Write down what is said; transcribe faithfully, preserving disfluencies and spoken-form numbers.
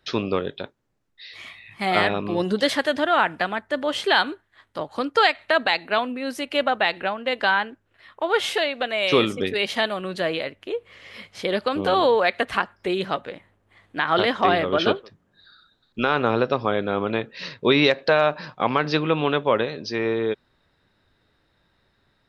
সুন্দর এটা। হ্যাঁ, আর আম, বন্ধুদের সাথে ধরো আড্ডা মারতে বসলাম, তখন তো একটা ব্যাকগ্রাউন্ড মিউজিকে বা ব্যাকগ্রাউন্ডে গান অবশ্যই, মানে চলবেই। সিচুয়েশন অনুযায়ী আর কি, সেরকম তো হুম। একটা থাকতেই হবে, না হলে থাকতেই হয় হবে বলো? সত্যি। না, না হলে তো হয় না মানে ওই একটা, আমার যেগুলো মনে পড়ে যে